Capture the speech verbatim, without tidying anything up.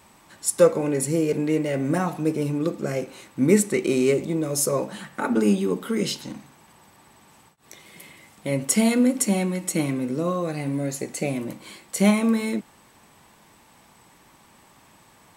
stuck on his head, and then that mouth making him look like Mister Ed, you know. So I believe you a Christian. And Tammy, Tammy, Tammy, Lord have mercy, Tammy. Tammy